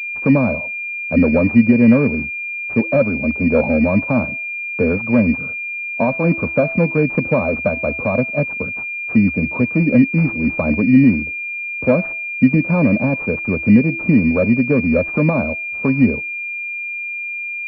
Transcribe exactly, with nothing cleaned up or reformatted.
per mile, and the ones we get in early, so everyone can go home on time. There's Grainger, offering professional-grade supplies backed by product experts, so you can quickly and easily find what you need. Plus, you can count on access to a committed team ready to go the extra mile for you.